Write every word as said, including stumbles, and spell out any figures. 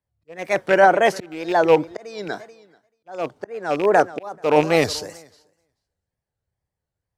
Tiene que esperar a recibir la doctrina. La doctrina dura cuatro meses.